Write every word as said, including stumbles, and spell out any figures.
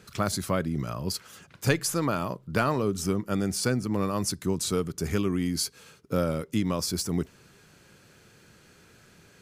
classified emails, takes them out, downloads them, and then sends them on an unsecured server to Hillary's uh, email system. Which